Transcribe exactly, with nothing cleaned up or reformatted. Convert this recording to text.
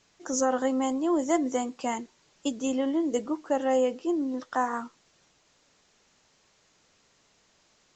Mi k-ẓerreɣ iman-iw d amdan kan, i d-ilulen deg ukerra-agi n lqaɛa.